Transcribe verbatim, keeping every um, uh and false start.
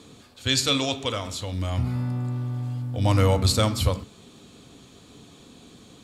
Så finns det en låt på den som, om man nu har bestämt för att